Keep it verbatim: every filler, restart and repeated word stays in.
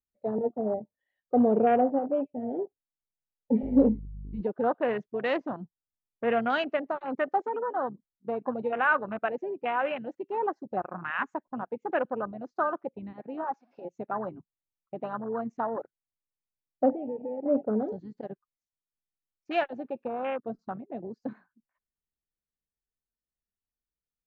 quedando como, como rara esa risa, ¿no? Y yo creo que es por eso. Pero no, intenta, intenta hacerlo bueno, de como yo la hago. Me parece que queda bien. No es que quede la super masa con la pizza, pero por lo menos todo lo que tiene arriba hace que sepa bueno, que tenga muy buen sabor. Así que quede rico, ¿no? Entonces, ser- sí, hace que quede, pues a mí me gusta.